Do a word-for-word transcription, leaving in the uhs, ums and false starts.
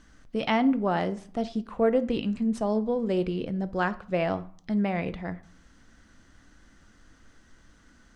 The end was that he courted the inconsolable lady in the black veil and married her.